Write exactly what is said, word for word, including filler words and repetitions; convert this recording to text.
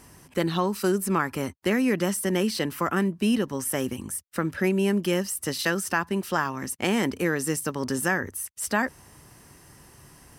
then Whole Foods Market. They're your destination for unbeatable savings, from premium gifts to show-stopping flowers and irresistible desserts. Start